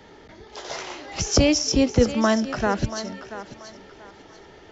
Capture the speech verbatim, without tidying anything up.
все сиды в майнкрафте